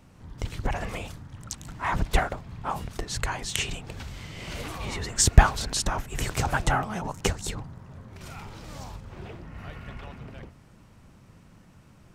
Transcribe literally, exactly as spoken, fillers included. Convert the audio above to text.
Think you're better than me? I have a turtle. Oh, this guy is cheating. He's using spells and stuff. If you kill my turtle, I will kill you.